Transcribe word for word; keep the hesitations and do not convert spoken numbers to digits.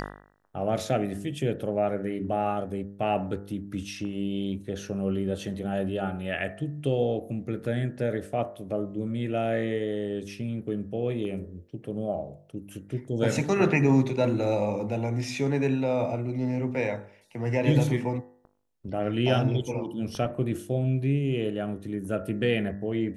A Varsavia è difficile trovare dei bar, dei pub tipici che sono lì da centinaia di anni. È tutto completamente rifatto dal duemilacinque in poi, è tutto nuovo, tutto, tutto Ma vero. secondo te è dovuto dal- dall'adesione del- all'Unione Europea, che magari ha Sì, dato i sì. fondi Da lì hanno ricevuto un all'economia? sacco di fondi e li hanno utilizzati bene. Poi